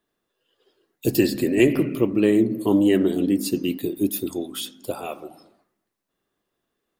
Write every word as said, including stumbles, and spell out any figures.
It is gjin enkel probleem om jimme in lytse wike út fan hûs te hawwen.